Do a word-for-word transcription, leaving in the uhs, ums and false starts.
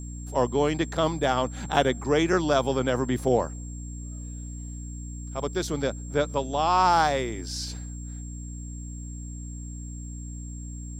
are going to come down at a greater level than ever before. How about this one? The, the, the lies